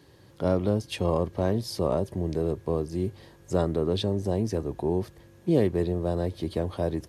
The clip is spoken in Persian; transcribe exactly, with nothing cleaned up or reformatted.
قبل از چهار پنج ساعت مونده به بازی زن داداشم زنگ زد و گفت میای بریم ونک یکم خرید